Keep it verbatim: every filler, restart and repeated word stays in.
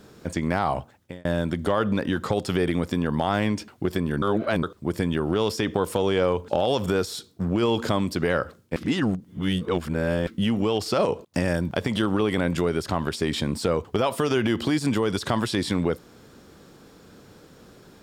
dancing now. And the garden that you're cultivating within your mind, within your and within your real estate portfolio, all of this will come to bear. You will sow. And I think you're really going to enjoy this conversation. So without further ado, please enjoy this conversation with